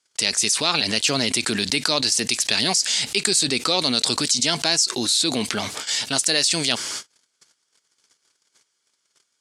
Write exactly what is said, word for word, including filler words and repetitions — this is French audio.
accessoire, la nature n'a été que le décor de cette expérience et que ce décor dans notre quotidien passe au second plan. L'installation vient